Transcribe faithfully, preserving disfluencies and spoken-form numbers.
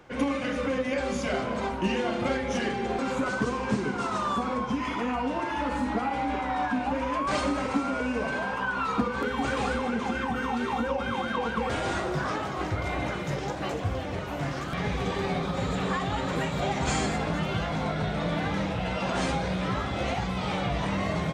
Toda experiência e aprende. Essa própria. Sarandi é a única cidade que tem essa criatura aí, ó. Prefeitura do município de Couto de Goiás.